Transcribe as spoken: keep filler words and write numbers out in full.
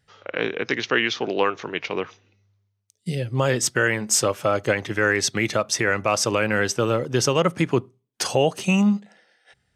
I, I think it's very useful to learn from each other. Yeah, my experience of uh, going to various meetups here in Barcelona is that there, there's a lot of people talking